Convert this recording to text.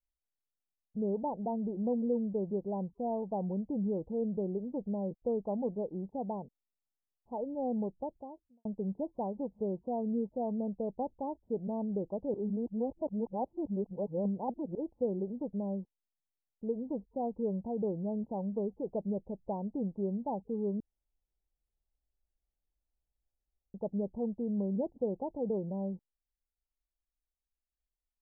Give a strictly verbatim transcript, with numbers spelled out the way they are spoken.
Nếu bạn đang bị mông lung về việc làm sale và muốn tìm hiểu thêm về lĩnh vực này, tôi có một gợi ý cho bạn. Hãy nghe một podcast mang tính chất giáo dục về sale như Sale Mentor Podcast Việt Nam để có thể áp dụng ít về lĩnh vực này. Lĩnh vực sale thường thay đổi nhanh chóng với sự cập nhật thuật toán tìm kiếm và xu hướng. Cập nhật thông tin mới nhất về các thay đổi này.